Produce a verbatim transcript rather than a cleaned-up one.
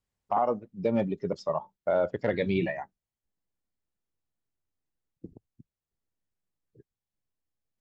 عرضت قدامي قبل كده بصراحه، ففكره جميله يعني.